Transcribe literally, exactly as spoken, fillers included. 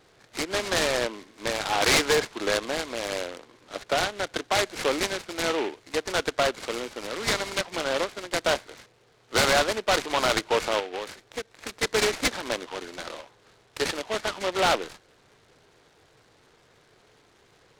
είναι με, με αρίδες που λέμε, με αυτά, να τρυπάει τις σωλήνες του νερού. Γιατί να τρυπάει τις σωλήνες του νερού? Για να μην έχουμε νερό στην εγκατάσταση. Βέβαια δεν υπάρχει μοναδικός αγωγός και, και, και η περιοχή θα μένει χωρίς νερό. Και συνεχώς θα έχουμε βλάβες.